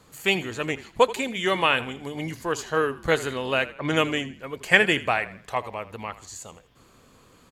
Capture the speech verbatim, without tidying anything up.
fingers. I mean, what came to your mind when, when you first heard President-elect, I mean, I mean, candidate Biden talk about a democracy summit?